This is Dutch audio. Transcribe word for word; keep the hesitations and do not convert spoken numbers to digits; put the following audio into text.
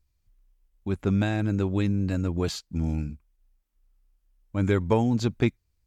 with the man in the wind and the west moon, when their bones are picked